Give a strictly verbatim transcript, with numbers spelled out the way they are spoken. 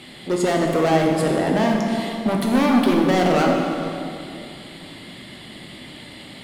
Eli se aina tulee ihmiselle ja näin. Mutta jonkin verran